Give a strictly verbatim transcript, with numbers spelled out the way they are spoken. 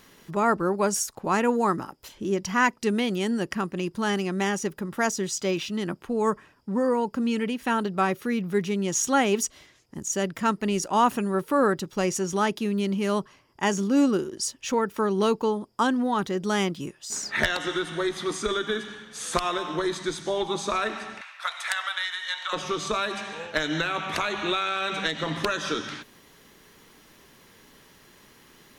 Barber was quite a warm-up. He attacked Dominion, the company planning a massive compressor station in a poor, rural community founded by freed Virginia slaves, and said companies often refer to places like Union Hill as L U Ls, short for local unwanted land use. Hazardous waste facilities, solid waste disposal sites, contaminated industrial sites, and now pipelines and compression.